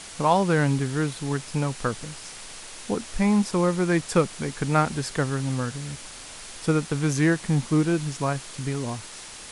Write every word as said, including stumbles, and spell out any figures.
but all their endeavors were to no purpose. What pains soever they took, they could not discover the murderer, so that the vizier concluded his life to be lost.